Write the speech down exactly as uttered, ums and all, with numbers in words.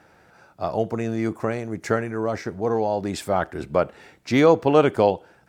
uh, opening the Ukraine, returning to Russia. What are all these factors? But geopolitical,